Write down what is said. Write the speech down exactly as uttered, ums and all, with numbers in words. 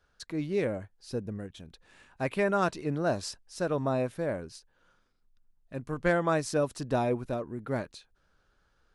"Ask a year," said the merchant. "I cannot, in less, settle my affairs, and prepare myself to die without regret."